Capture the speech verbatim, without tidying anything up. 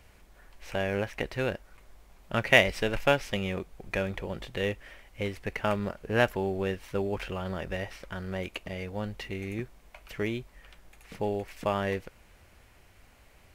So let's get to it. Okay, so the first thing you're going to want to do is become level with the waterline like this and make a one, two, three, four, five